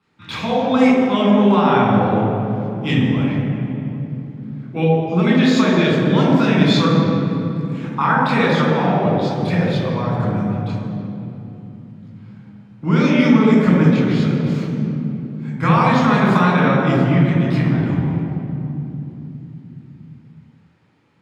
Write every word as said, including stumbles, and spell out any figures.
Totally unreliable anyway. Well, let me just say this. One thing is certain. Our tests are always a test of our commitment. Will you really commit yourself? God is trying to find out if you can depend on Him.